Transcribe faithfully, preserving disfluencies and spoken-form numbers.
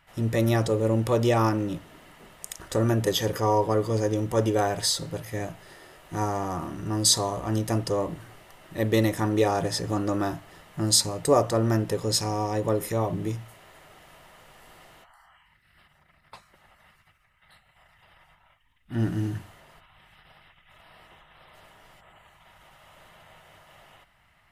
impegnato per un po' di anni. Attualmente cerco qualcosa di un po' diverso perché uh, non so, ogni tanto è bene cambiare, secondo me. Non so, tu attualmente cosa hai, qualche hobby? Mm, mm.